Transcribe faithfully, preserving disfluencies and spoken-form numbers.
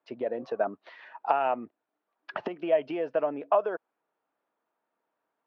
to get into them. Um, I think the idea is that on the other